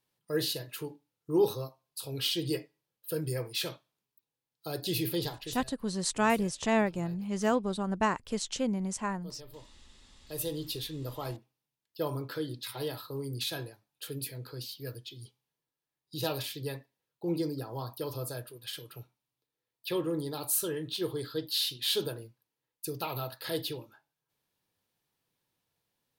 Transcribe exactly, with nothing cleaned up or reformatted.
而显出如何从世界分别为圣。呃，继续分享之前。Shattuck was astride his chair again, his elbows on the back, his chin in his hands. 天父，感谢你启示你的话语，叫我们可以察验何为你善良、纯全、可喜悦的旨意。以下的时间，恭敬的仰望交托在主的手中，求主你那赐人智慧和启示的灵，就大大的开启我们，